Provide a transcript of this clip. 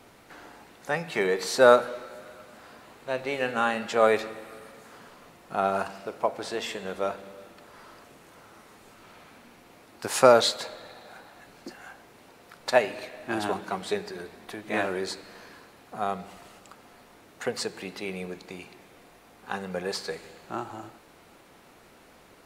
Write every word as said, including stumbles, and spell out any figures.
Thank you. It's, uh, Nadine and I enjoyed uh, the proposition of a, the first take, as uh-huh. one comes into the two galleries, yeah. um, principally dealing with the animalistic. Uh-huh.